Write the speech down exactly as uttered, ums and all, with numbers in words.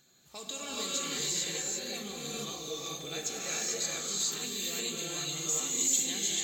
Autorul menționează că Republica Moldova, o populație de alte șapte sute de milioane de oameni, se menționează